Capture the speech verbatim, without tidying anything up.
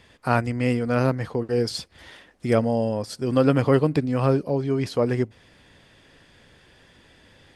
anime y una de las mejores, digamos, de uno de los mejores contenidos au- audiovisuales que